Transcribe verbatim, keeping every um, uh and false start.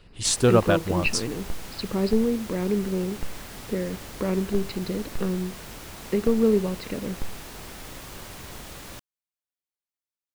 He stood up at once. China. Surprisingly, brown and blue. They're brown and blue tinted. Um, they go really well together.